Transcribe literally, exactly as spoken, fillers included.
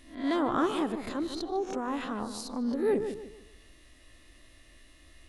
Now I have a comfortable dry house on the roof.